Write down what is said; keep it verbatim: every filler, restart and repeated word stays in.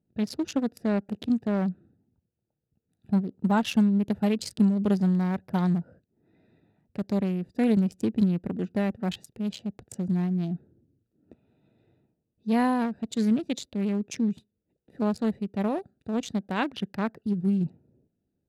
прислушиваться к каким-то в вашим метафорическим образом на арканах, которые в той или иной степени пробуждают ваше спящее подсознание. Я хочу заметить, что я учусь философии Таро точно так же, как и вы.